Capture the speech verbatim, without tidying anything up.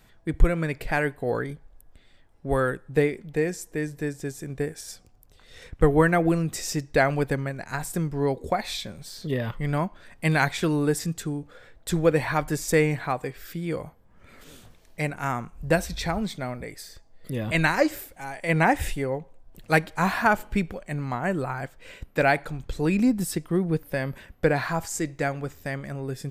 we put them in a category where they this, this, this, this, and this. But we're not willing to sit down with them and ask them real questions. Yeah. You know? And actually listen to, to what they have to say and how they feel. And um, that's a challenge nowadays. Yeah. And I, uh, and I feel like I have people in my life that I completely disagree with them, but I have to sit down with them and listen